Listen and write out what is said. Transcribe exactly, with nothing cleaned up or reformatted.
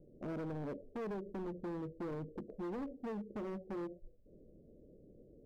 automatic photo finishing materials to correctly process